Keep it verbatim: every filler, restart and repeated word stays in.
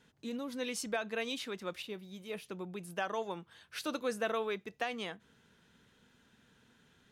И нужно ли себя ограничивать вообще в еде, чтобы быть здоровым? Что такое здоровое питание?